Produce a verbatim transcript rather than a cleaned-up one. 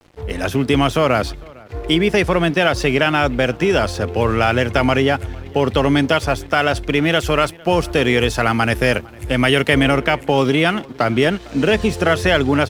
En las últimas horas, Ibiza y Formentera seguirán advertidas por la alerta amarilla por tormentas hasta las primeras horas posteriores al amanecer. En Mallorca y Menorca podrían también registrarse algunas